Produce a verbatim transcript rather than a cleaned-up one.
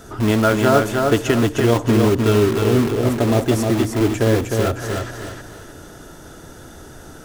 не нажать в течение трех минут, он автоматически выключается.